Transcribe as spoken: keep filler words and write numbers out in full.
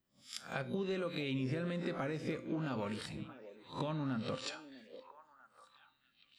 Acude lo que inicialmente parece un aborigen, con una antorcha.